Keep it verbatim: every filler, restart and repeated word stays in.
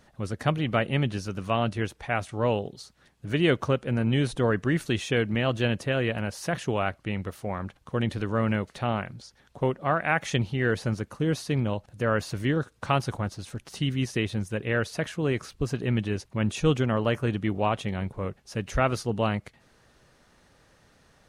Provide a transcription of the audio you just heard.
and was accompanied by images of the volunteers' past roles. The video clip in the news story briefly showed male genitalia and a sexual act being performed, according to the Roanoke Times. Quote, "Our action here sends a clear signal that there are severe consequences for T V stations that air sexually explicit images when children are likely to be watching," unquote, said Travis LeBlanc.